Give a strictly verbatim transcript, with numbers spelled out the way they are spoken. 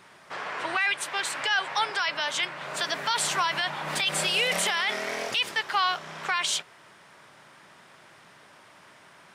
for where it's supposed to go on diversion, so the bus driver takes a U-turn if the car crash